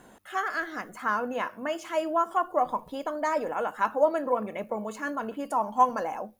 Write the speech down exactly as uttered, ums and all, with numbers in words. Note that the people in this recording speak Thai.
ค่าอาหารเช้าเนี่ยไม่ใช่ว่าครอบครัวของพี่ต้องได้อยู่แล้วเหรอคะเพราะว่ามันรวมอยู่ในโปรโมชั่นตอนที่พี่จองห้องมาแล้ว